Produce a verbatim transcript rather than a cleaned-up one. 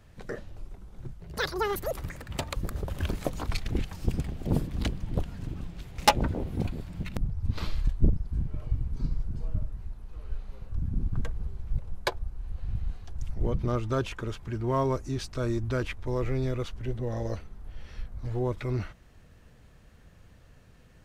Вот наш датчик распредвала и стоит датчик положения распредвала. Вот он.